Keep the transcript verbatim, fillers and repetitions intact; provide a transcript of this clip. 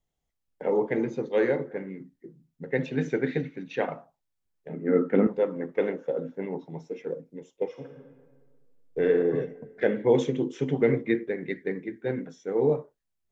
هو كان لسه صغير، كان ما كانش لسه دخل في الشعب. يعني هو الكلام ده بنتكلم في ألفين وخمستاشر ألفين وستاشر. آه، كان هو صوته صوته جامد جدا جدا جدا، بس هو